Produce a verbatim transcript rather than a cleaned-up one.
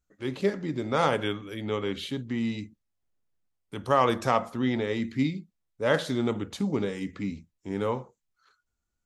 they can't be denied. That, you know, they should be. They're probably top three in the A P. They're actually the number two in the A P. You know,